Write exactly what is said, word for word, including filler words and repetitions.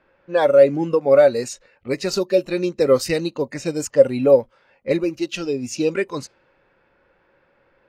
Raimundo Morales rechazó que el tren interoceánico que se descarriló el veintiocho de diciembre con